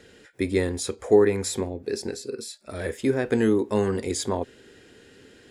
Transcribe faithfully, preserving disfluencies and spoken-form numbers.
begin supporting small businesses. Uh, if you happen to own a small